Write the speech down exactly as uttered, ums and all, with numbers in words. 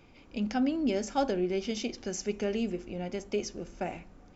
in coming years how the relationship specifically with United States will fare